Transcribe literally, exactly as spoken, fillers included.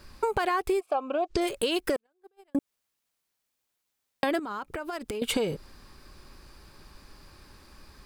પરંપરાથી સમૃદ્ધ એક રંગબેરંગી પ્રવર્તે છે.